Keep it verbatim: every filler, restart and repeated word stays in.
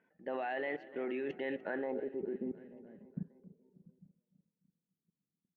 The violence produced an unanticipated